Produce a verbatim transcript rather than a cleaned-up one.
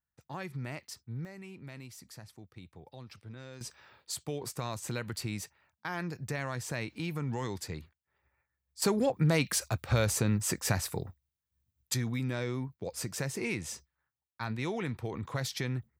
I've met many, many successful people, entrepreneurs, sports stars, celebrities, and dare I say, even royalty. So what makes a person successful? Do we know what success is? And the all-important question,